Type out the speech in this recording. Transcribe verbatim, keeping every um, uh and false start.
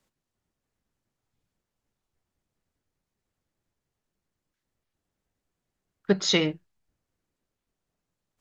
그치.